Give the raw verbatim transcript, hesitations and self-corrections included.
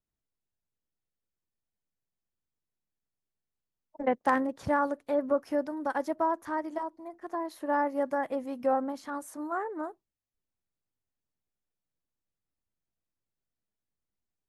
Evet, ben de kiralık ev bakıyordum da acaba tadilat ne kadar sürer ya da evi görme şansım var mı?